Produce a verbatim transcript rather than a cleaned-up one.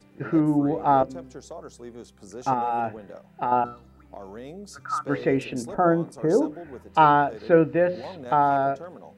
who um, temperature solder sleeve is positioned uh, over the window. Uh, Our rings, conversation turns to. Uh, so this uh,